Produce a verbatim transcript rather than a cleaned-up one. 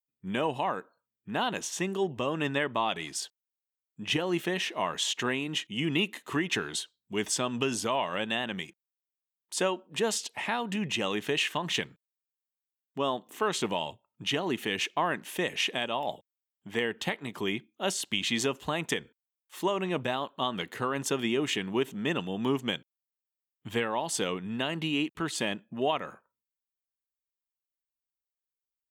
No heart, not a single bone in their bodies. Jellyfish are strange, unique creatures with some bizarre anatomy. So, just how do jellyfish function? Well, first of all, jellyfish aren't fish at all. They're technically a species of plankton, floating about on the currents of the ocean with minimal movement. They're also ninety-eight percent water.